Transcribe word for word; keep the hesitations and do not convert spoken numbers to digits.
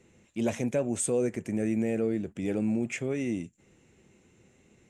y la gente abusó de que tenía dinero y le pidieron mucho y,